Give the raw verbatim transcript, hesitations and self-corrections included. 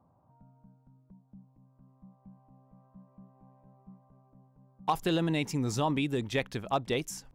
After eliminating the zombie, the objective updates.